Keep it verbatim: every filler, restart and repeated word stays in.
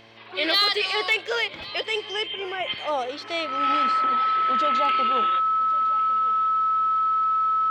Eu não consigo, eu tenho que ler, eu tenho que ler primeiro. Oh, isto é o início. O jogo já acabou.